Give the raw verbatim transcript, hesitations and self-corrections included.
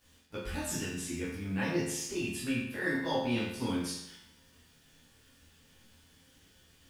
The presidency of the United States may very well be influenced